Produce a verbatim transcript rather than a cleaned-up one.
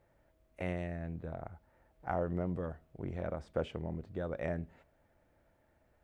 And uh, I remember we had a special moment together. And